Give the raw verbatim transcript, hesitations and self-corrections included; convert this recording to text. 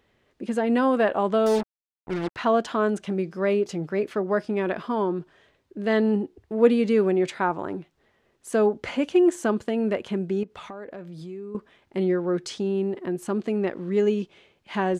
Because I know that although, you know, Pelotons can be great and great for working out at home, then what do you do when you're traveling? So picking something that can be part of you and your routine and something that really has